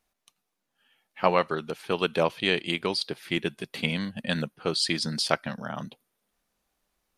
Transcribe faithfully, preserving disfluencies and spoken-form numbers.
However, the Philadelphia Eagles defeated the team in the postseason second round.